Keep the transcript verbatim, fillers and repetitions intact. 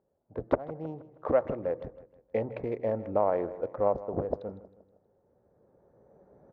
The tiny craterlet N K N lies across the western